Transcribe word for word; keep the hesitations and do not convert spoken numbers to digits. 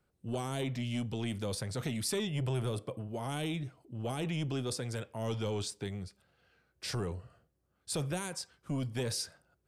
Why do you believe those things? Okay, you say you believe those, but why, why do you believe those things, and are those things true? So that's who this